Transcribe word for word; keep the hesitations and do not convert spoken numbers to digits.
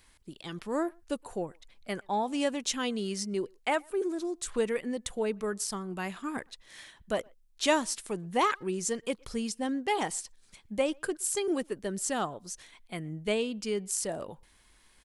The emperor, the court, and all the other Chinese knew every little twitter in the toy bird song by heart. But just for that reason, it pleased them best. They could sing with it themselves, and they did so.